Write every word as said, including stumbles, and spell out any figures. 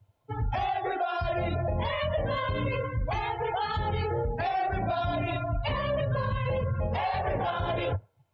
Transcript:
Everybody, everybody, everybody, everybody, everybody, everybody.